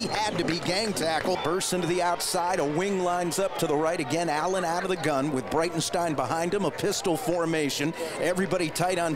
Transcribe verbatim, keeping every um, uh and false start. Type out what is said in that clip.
He had to be gang tackled. Bursts into the outside. A wing lines up to the right. Again, Allen out of the gun with Breitenstein behind him. A pistol formation. Everybody tight on